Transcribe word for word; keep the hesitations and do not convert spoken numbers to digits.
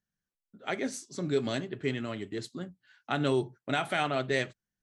I guess some good money, depending on your discipline. I know when I found out that